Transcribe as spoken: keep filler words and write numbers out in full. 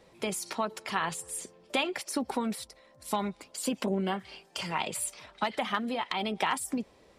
des Podcasts Denkzukunft vom Seebrunner Kreis. Heute haben wir einen Gast, mit